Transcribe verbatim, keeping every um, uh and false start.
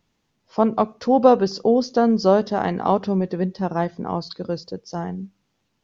Von Oktober bis Ostern sollte ein Auto mit Winterreifen ausgerüstet sein.